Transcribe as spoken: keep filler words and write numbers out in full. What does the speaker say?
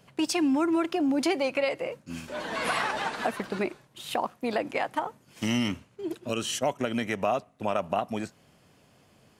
पीछे मुड़ मुड़ के मुझे देख रहे थे और फिर तुम्हें शौक भी लग गया था। हम्म और उस शौक लगने के बाद तुम्हारा बाप मुझे